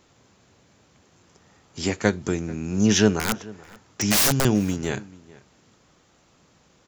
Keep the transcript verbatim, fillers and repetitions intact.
я как бы не женат, ты имя у меня